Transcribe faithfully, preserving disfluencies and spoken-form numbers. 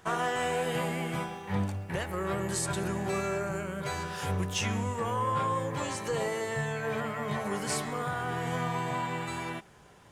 I never understood a word, but you were always there with a smile.